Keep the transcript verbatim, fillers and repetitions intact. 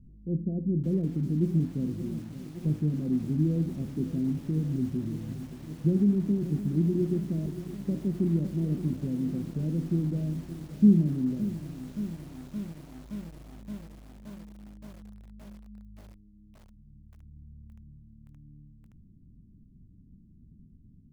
और साथ में बेल आइकन को भी क्लिक कर दें ताकि हमारी वीडियोज आपके टाइम से मिलती रहें। जल्दी मिलते हैं इस नई वीडियो के साथ, तब तक के लिए अपना अपनी तैयारी का ख्याल रखिएगा। फी अमान।